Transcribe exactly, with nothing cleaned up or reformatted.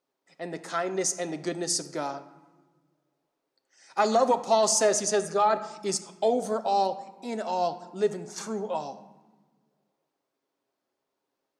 and the kindness and the goodness of God. I love what Paul says. He says God is over all, in all, living through all.